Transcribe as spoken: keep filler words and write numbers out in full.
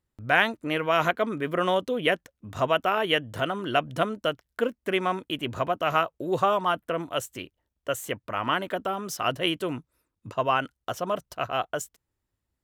Bank निर्वाहकं विवृणोतु यत् भवता यत् धनं लब्धं तत् कृत्रिमम् इति भवतः ऊहामात्रम् अस्ति, तस्य प्रामाणिकतां साधयितुं भवान् असमर्थः अस्ति।